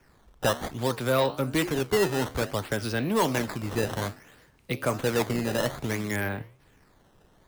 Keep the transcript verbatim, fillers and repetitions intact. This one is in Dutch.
Dat wordt wel een bittere pil voor ons pretparkfans. Er zijn nu al mensen die zeggen, ik kan twee weken niet naar de Efteling uh,